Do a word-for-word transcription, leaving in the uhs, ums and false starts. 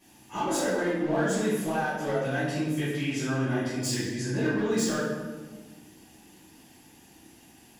Homicide rate largely flat throughout the nineteen fifties and early nineteen sixties, and then it really started